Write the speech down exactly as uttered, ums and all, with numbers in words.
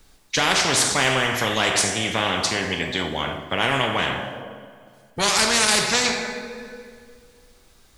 Josh was clamoring for likes and he volunteered me to do one, but I don't know when. Well, I mean, I think